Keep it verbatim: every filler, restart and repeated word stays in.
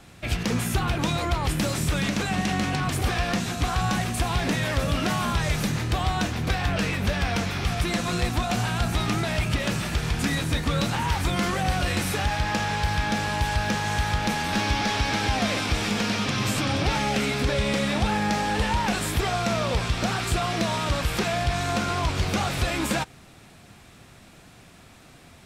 Inside we're all still sleeping. I've spent my time here alive, but barely there. Do you believe we'll ever make it? Do you think we'll ever really say? So wake me when it's through. I don't wanna feel the things that